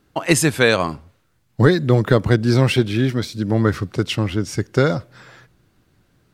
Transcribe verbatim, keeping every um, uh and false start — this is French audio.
S F R. Oui, donc après dix ans chez G E, je me suis dit, bon, bah, il faut peut-être changer de secteur.